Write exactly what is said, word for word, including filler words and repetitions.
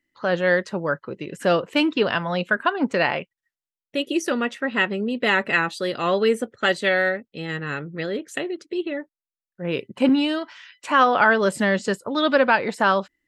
pleasure to work with you. So thank you, Emily, for coming today. Thank you so much for having me back, Ashley. Always a pleasure. And I'm really excited to be here. Great. Can you tell our listeners just a little bit about yourself?